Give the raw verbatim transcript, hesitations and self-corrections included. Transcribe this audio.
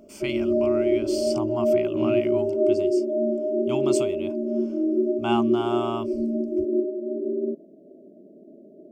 fel, bara det är ju samma fel varje gång. Precis. Jo, men så är det. Men... Uh...